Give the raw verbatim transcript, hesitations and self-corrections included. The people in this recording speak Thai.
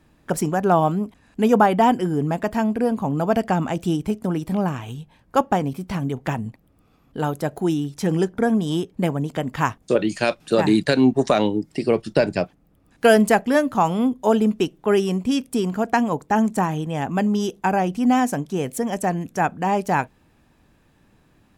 กับสิ่งแวดล้อมนโยบายด้านอื่นแม้กระทั่งเรื่องของนวัตกรรม ไอ ที เทคโนโลยีทั้งหลายก็ไปในทิศทางเดียวกันเราจะคุยเชิงลึกเรื่องนี้ในวันนี้กันค่ะสวัสดีครับสวัสดีท่านผู้ฟังที่เคารพทุกท่านครับเกินจากเรื่องของโอลิมปิกกรีนที่จีนเขาตั้งอกตั้งใจเนี่ยมันมีอะไรที่น่าสังเกตซึ่งอาจารย์จับได้จาก